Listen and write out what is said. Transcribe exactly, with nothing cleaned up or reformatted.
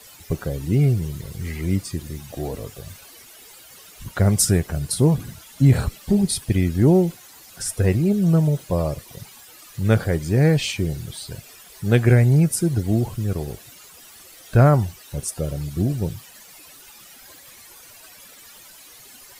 поколениями жителей города. В конце концов, их путь привел к старинному парку, находящемуся на границе двух миров. Там, под старым дубом,